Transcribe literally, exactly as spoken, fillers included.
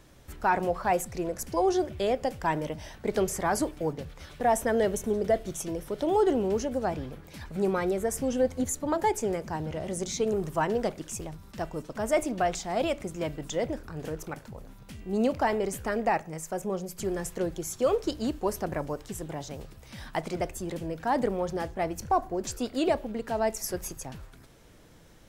В Karmo High Screen Explosion это камеры, притом сразу обе. Про основной восьмимегапиксельный фотомодуль мы уже говорили. Внимание заслуживает и вспомогательная камера разрешением два мегапикселя. Такой показатель – большая редкость для бюджетных Android-смартфонов. Меню камеры стандартное, с возможностью настройки съемки и постобработки изображений. Отредактированный кадр можно отправить по почте или опубликовать в соцсетях.